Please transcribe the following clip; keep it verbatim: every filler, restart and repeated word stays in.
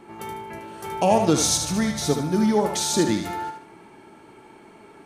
On the streets of New York City,